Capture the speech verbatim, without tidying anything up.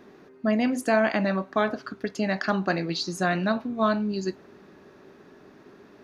My name is Dara and I'm a part of Cupertino company which designed number one music